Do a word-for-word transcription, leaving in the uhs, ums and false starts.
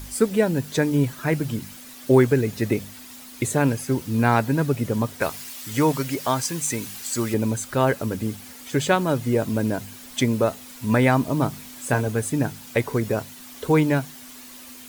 ꯁꯨꯛ ꯌꯥꯝꯅ ꯆꯪꯏ ꯍꯥꯏꯕꯒꯤ ꯑꯣꯏꯕ ꯂꯩꯖꯗꯦ꯫ ꯏꯁꯥꯅꯁꯨ ꯅꯥꯗꯅꯕꯒꯤꯗꯃꯛꯇ ꯌꯣꯒꯒꯤ ꯑꯥꯁꯟꯁꯤꯡ, ꯁꯨꯔꯌ ꯅꯃꯁꯀꯥꯔ ꯑꯃꯗꯤ ꯁꯨꯁꯥꯃꯥ ꯚꯤꯌꯥꯃꯅ ꯆꯤꯡꯕ ꯃꯌꯥꯝ ꯑꯃ ꯁꯥꯟꯅꯕꯁꯤꯅ ꯑꯩꯈꯣꯏꯗ ꯊꯣꯏꯅ